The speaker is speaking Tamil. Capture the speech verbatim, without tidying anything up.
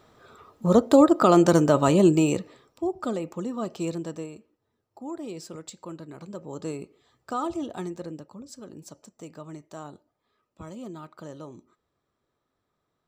உரத்தோடு கலந்திருந்த வயல் நீர் பூக்களை பொலிவாக்கி இருந்தது. கூடையை சுழற்றி கொண்டு நடந்தபோது காலில் அணிந்திருந்த கொலுசுகளின் சப்தத்தை கவனித்தால் பழைய நாட்களிலும்